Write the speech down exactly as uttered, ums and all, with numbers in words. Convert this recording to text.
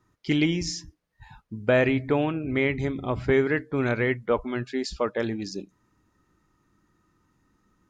Kelly's baritone made him a favorite to narrate documentaries for television.